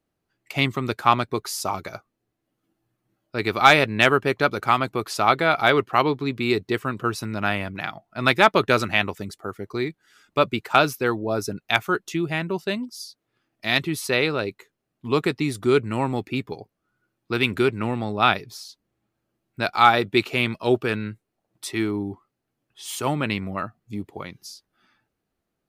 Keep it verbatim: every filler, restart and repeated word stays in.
came from the comic book saga. Like, if I had never picked up the comic book saga, I would probably be a different person than I am now. And, like, that book doesn't handle things perfectly. But because there was an effort to handle things and to say, like, look at these good, normal people living good, normal lives, that I became open to so many more viewpoints.